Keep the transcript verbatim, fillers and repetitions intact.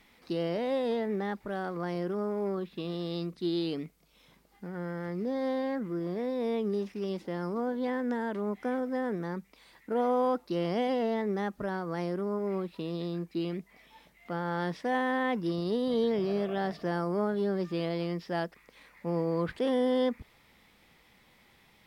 на правой рощеньке. Не вынесли соловья на руках, да на руке на правой рощеньке. Посадили раз соловью в зелен сад. Уж ты